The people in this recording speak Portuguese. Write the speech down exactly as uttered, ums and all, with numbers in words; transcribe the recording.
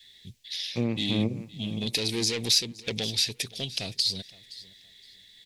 E Uhum. muitas vezes é, você, é bom você ter contatos, né?